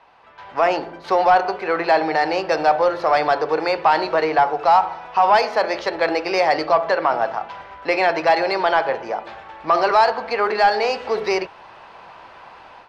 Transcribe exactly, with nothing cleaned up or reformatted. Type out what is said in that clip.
वहीं सोमवार को किरोड़ीलाल मीणा ने गंगापुर सवाई माधोपुर में पानी भरे इलाकों का हवाई सर्वेक्षण करने के लिए हेलीकॉप्टर मांगा था, लेकिन अधिकारियों ने मना कर दिया। मंगलवार को किरोड़ीलाल ने कुछ देर